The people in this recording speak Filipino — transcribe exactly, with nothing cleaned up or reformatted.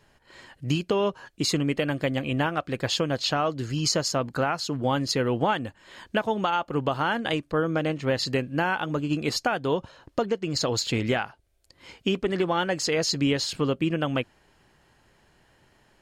Dito, isinumite ng kanyang ina ang aplikasyon na Child Visa Subclass one oh one na kung maaprubahan ay permanent resident na ang magiging estado pagdating sa Australia. Ipiniliwanag sa S B S Filipino ng may